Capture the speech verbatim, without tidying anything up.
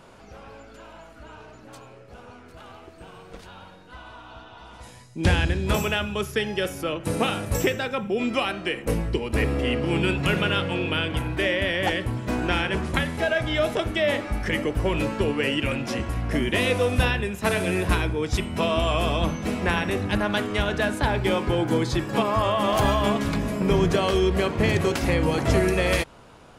나는 너무나 못생겼어. 와, 게다가 몸도 안 돼. 또 내 피부는 얼마나 엉망인데. 나는 발가락이 여섯 개. 그리고 코는 또 왜 이런지. 그래도 나는 사랑을 하고 싶어. 나는 아담한 여자 사귀어보고 싶어. 노저으며 배도 태워줄래.